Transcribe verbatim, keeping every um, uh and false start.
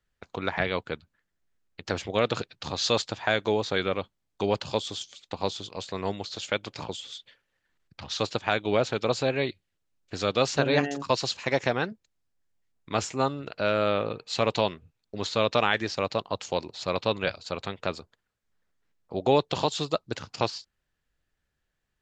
كل حاجه وكده. انت مش مجرد تخ- اتخصصت في حاجه جوه صيدله، جوه تخصص في تخصص اصلا هو مستشفيات ده تخصص. اتخصصت في حاجه جواها صيدله سريه، في الصيدله السريه تمام. هتتخصص في حاجه كمان، مثلا آه سرطان، ومش سرطان عادي، سرطان اطفال، سرطان رئه، سرطان كذا. وجوه التخصص ده بتتخصص